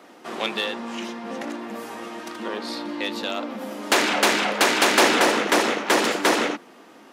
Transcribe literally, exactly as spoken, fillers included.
One dead. First headshot.